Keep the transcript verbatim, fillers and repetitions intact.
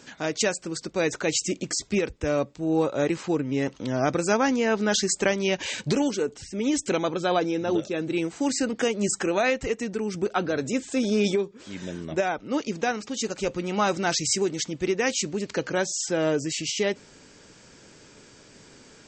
часто выступает в качестве эксперта по реформе образования в нашей стране, дружит с министром образования и науки да. Андреем Фурсенко, не скрывает этой дружбы, а гордится ею. Именно. Да. Ну и в данном случае, как я понимаю, в нашей сегодняшней передаче будет как раз защищать